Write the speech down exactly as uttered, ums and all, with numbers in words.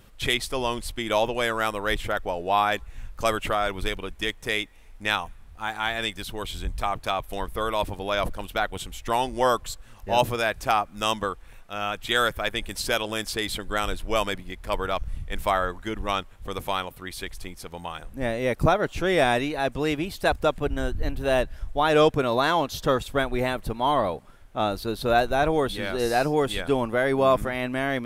chased the lone speed all the way around the racetrack while wide. Clever Triad was able to dictate. Now, I, I think this horse is in top, top form. Third off of a layoff, comes back with some strong works yep. off of that top number. Uh, Jareth, I think, can settle in, save some ground as well, maybe get covered up and fire a good run for the final three sixteenths of a mile. Yeah, yeah. Clever Triad, he, I believe he stepped up in the, into that wide open allowance turf sprint we have tomorrow. Uh, so, so that that horse yes. is that horse yeah. is doing very well mm-hmm. for Ann Merriman.